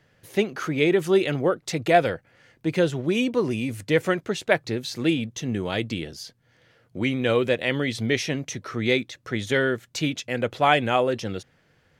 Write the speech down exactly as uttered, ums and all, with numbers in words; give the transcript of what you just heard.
think creatively, and work together because we believe different perspectives lead to new ideas. We know that Emory's mission to create, preserve, teach, and apply knowledge in the